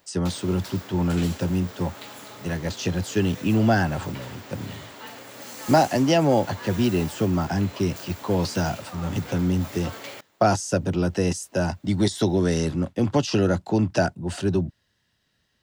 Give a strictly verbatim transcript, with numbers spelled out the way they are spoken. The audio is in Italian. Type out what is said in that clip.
ma soprattutto un allentamento della carcerazione inumana fondamentalmente. Ma andiamo a capire insomma anche che cosa fondamentalmente passa per la testa di questo governo e un po' ce lo racconta Goffredo